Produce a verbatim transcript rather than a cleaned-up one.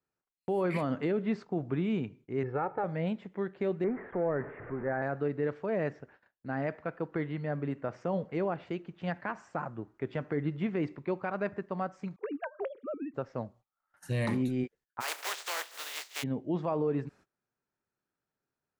Foi, mano. Eu descobri exatamente porque eu dei sorte. Porque a a doideira foi essa. Na época que eu perdi minha habilitação, eu achei que tinha caçado, que eu tinha perdido de vez, porque o cara deve ter tomado cinquenta habilitação. Certo. E aí, por sorte do destino, os valores